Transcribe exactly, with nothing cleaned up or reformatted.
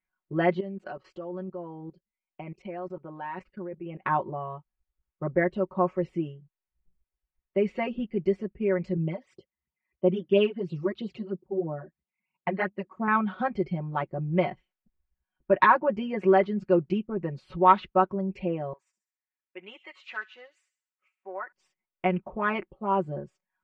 Legends of Stolen Gold, and Tales of the Last Caribbean Outlaw, Roberto Cofresi. They say he could disappear into mist, that he gave his riches to the poor, and that the crown hunted him like a myth. But Aguadia's legends go deeper than swashbuckling tales. Beneath its churches, forts, and quiet plazas